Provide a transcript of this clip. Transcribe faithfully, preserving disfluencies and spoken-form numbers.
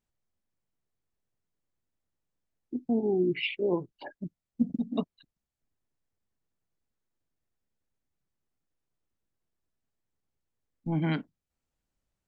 Ouh, chaud. Mhm.